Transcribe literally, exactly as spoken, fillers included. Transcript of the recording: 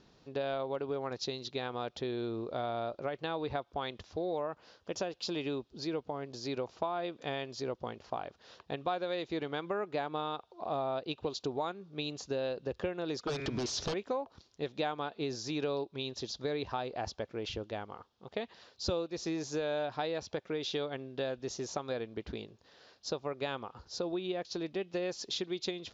And uh, what do we want to change gamma to? Uh, right now we have zero point four. Let's actually do zero point zero five and zero point five. And by the way, if you remember, gamma uh, equals to one means the, the kernel is going to be spherical. If gamma is zero, means it's very high aspect ratio gamma. Okay, so this is uh, high aspect ratio, and uh, this is somewhere in between. So for gamma, so we actually did this. Should we change